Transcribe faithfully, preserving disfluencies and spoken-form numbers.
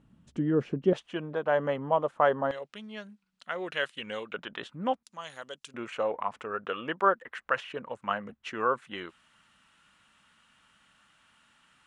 To your suggestion that I may modify my opinion, I would have you know that it is not my habit to do so after a deliberate expression of my mature view.